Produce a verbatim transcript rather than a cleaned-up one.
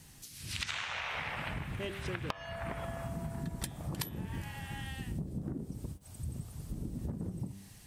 Head center.